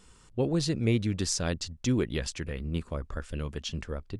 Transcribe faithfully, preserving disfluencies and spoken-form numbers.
What was it made you decide to do it yesterday? Nikolai Parfenovitch interrupted.